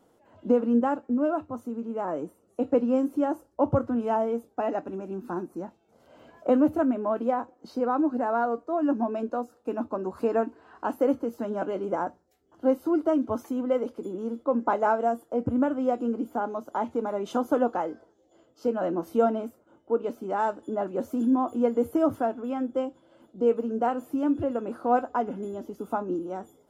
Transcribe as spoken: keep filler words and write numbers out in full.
de brindar nuevas posibilidades, experiencias, oportunidades para la primera infancia. En nuestra memoria llevamos grabado todos los momentos que nos condujeron a hacer este sueño realidad. Resulta imposible describir con palabras el primer día que ingresamos a este maravilloso local, lleno de emociones, curiosidad, nerviosismo y el deseo ferviente de brindar siempre lo mejor a los niños y sus familias.